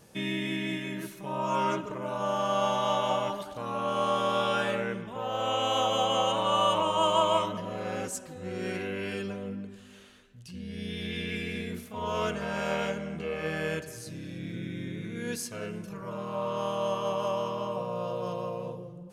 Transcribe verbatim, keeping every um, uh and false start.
Traum.